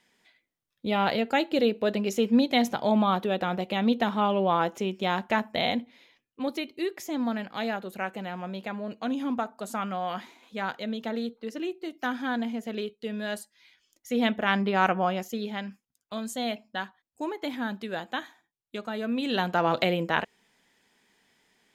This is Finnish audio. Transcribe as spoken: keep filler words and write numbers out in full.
Ja, ja kaikki riippuu jotenkin siitä, miten sitä omaa työtään tekee, mitä haluaa, että siitä jää käteen. Mutta sitten yksi semmoinen ajatusrakennelma, mikä mun on ihan pakko sanoa, ja, ja mikä liittyy, se liittyy tähän, ja se liittyy myös siihen brändiarvoon, ja siihen on se, että kun me tehdään työtä, joka ei ole millään tavalla elintärkeä,